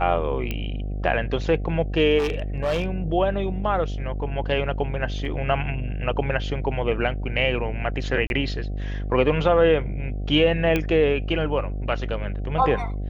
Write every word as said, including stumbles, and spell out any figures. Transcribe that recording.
y tal. Entonces como que no hay un bueno y un malo, sino como que hay una combinación, una, una combinación como de blanco y negro, un matiz de grises, porque tú no sabes quién es el que, quién es el bueno, básicamente, ¿tú me Ok, entiendes?